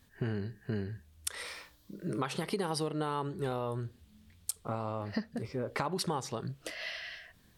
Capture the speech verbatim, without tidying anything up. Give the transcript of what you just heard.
Hmm, hmm. Máš nějaký názor na uh, uh, kávu s máslem?